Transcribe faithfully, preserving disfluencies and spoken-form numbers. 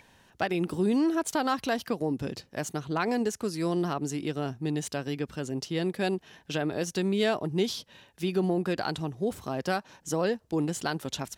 Bei den Grünen hat's danach gleich gerumpelt. Erst nach langen Diskussionen haben sie ihre Ministerriege präsentieren können. Cem Özdemir und nicht, wie gemunkelt, Anton Hofreiter soll Bundeslandwirtschaftsminister